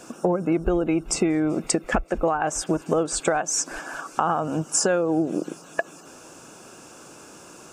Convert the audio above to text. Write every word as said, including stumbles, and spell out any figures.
or the ability to, to cut the glass with low stress. Um, so